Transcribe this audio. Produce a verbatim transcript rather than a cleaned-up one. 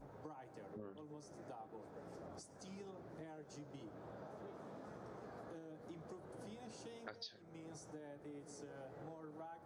brighter, mm. almost double. Still R G B. Uh, improved finishing, it means that it's uh, more rugged.